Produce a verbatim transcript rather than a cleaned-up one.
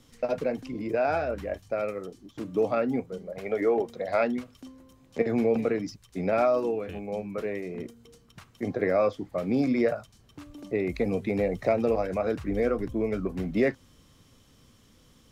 la tranquilidad, ya estar sus dos años, me imagino yo, o tres años. Es un hombre disciplinado, es un hombre entregado a su familia, eh, que no tiene escándalos, además del primero que tuvo en el dos mil diez.